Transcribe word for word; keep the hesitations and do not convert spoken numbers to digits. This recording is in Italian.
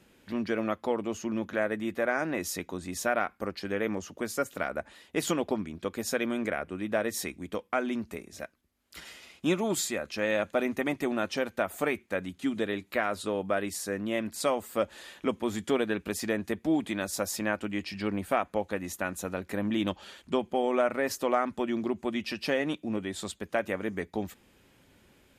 giungere a un accordo sul nucleare di Teheran e se così sarà procederemo su questa strada e sono convinto che saremo in grado di dare seguito all'intesa. In Russia c'è apparentemente una certa fretta di chiudere il caso Boris Nemtsov, l'oppositore del presidente Putin, assassinato dieci giorni fa a poca distanza dal Cremlino. Dopo l'arresto lampo di un gruppo di ceceni, uno dei sospettati avrebbe confermato